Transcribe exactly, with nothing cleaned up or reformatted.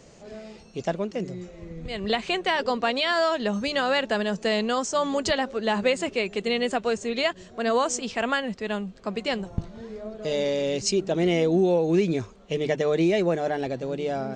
y estar contento. Bien, la gente ha acompañado, los vino a ver también a ustedes, no son muchas las, las veces que, que tienen esa posibilidad. Bueno, vos y Germán estuvieron compitiendo. Eh, sí, también eh, Hugo Udiño en mi categoría y bueno, ahora en la categoría